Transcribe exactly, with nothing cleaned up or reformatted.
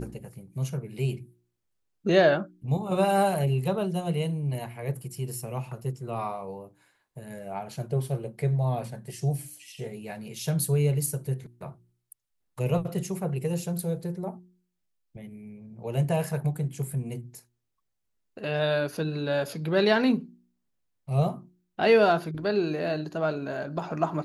ده كانت اتناشر بالليل. يا المهم بقى الجبل ده مليان حاجات كتير الصراحة تطلع و... آه، علشان توصل للقمة عشان تشوف ش... يعني الشمس وهي لسه بتطلع. جربت تشوف قبل كده الشمس وهي بتطلع من ولا انت اخرك ممكن تشوف في النت؟ آه، في ال- في الجبال يعني. اه. ايوه، في الجبال اللي اللي تبع البحر الاحمر